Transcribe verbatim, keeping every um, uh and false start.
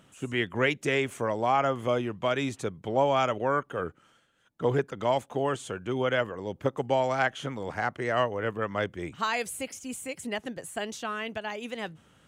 Should be a great day for a lot of uh, your buddies to blow out of work or go hit the golf course or do whatever. A little pickleball action, a little happy hour, whatever it might be. High of sixty-six, nothing but sunshine. But I even have